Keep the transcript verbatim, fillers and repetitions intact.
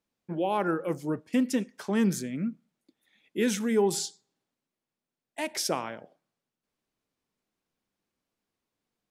water of repentant cleansing, Israel's exile.